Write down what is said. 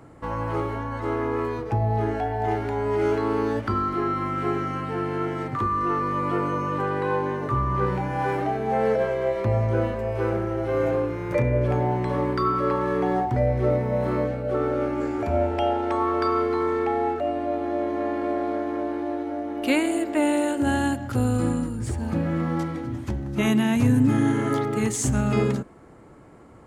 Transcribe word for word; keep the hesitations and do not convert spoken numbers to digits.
Che bella cosa è aiunarte solo.